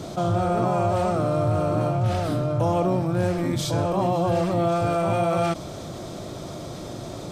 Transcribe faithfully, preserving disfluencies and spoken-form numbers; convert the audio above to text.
آروم نمیشه